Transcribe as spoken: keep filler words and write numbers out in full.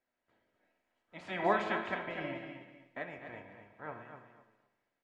You see, worship can be anything, really.